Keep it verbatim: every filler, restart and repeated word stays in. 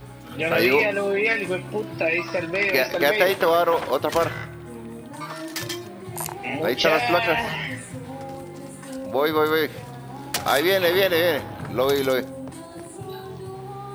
Ya lo vi, ya lo vi, el hijo de puta, ahí está el bello. Quédate ahí, te voy a dar otra par. Mucha. Ahí están las placas. Voy, voy, voy. Ahí viene, viene, viene. Lo vi, lo vi.